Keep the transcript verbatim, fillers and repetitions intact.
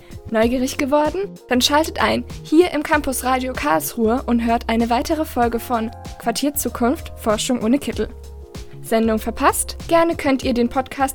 Neugierig geworden? Dann schaltet ein hier im Campus Radio Karlsruhe und hört eine weitere Folge von Quartier Zukunft – Forschung ohne Kittel. Sendung verpasst? Gerne könnt ihr den Podcast